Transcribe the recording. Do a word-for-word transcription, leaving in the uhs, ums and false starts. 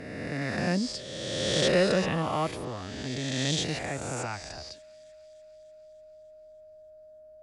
Und stellt euch einen Ort vor, an dem die Menschlichkeit versagt hat.